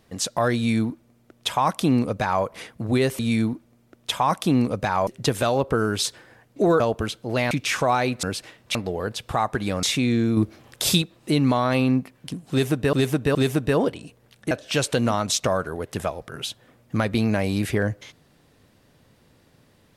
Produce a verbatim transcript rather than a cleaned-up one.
Are you talking about with you talking about developers or developers land to try landlords, property owners to keep in mind livability, livability, livability? That's just a non-starter with developers. Am I being naive here?